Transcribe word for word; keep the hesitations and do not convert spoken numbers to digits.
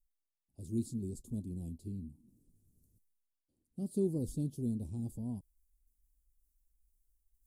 as recently as twenty nineteen. That's over a century and a half off.